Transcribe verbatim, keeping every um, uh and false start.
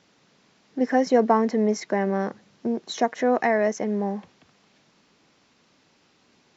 because you're bound to miss grammar structural errors and more